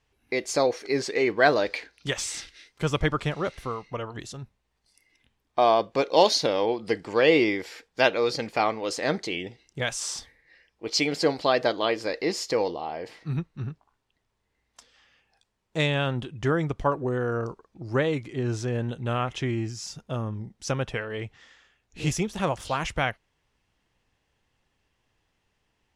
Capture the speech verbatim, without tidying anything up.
itself is a relic. Yes, because the paper can't rip for whatever reason. Uh, but also, the grave that Ozan found was empty. Yes. Which seems to imply that Lysa is still alive. Mm-hmm, mm-hmm. And during the part where Reg is in Nanachi's um, cemetery, he seems to have a flashback